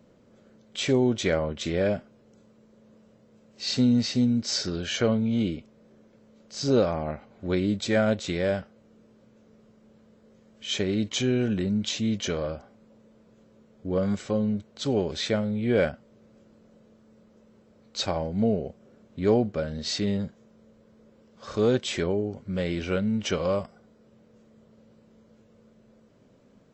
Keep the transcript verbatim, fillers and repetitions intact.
秋皎洁，欣欣此生意，自尔为佳节。谁知邻期者，闻风作相悦。草木有本心，何求美人折？